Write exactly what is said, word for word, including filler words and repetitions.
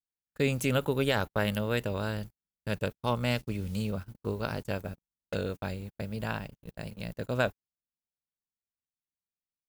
คือจริงๆแล้วกูก็อยากไปนะเว้ยแต่ว่าแต่แต่พ่อแม่กูอยู่นี่ว่ะกูก็อาจจะแบบเออไปไปไม่ได้หรืออะไรเงี้ยแต่ก็แบบ